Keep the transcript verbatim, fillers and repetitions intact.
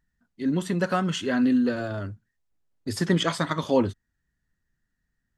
الموسم ده كمان مش يعني ال- السيتي مش احسن حاجه خالص.